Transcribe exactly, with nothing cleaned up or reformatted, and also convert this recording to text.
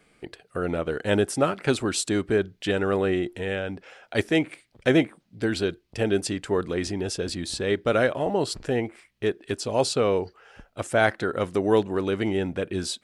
or another. And it's not because we're stupid generally. And I think I think there's a tendency toward laziness, as you say, but I almost think it it's also a factor of the world we're living in that is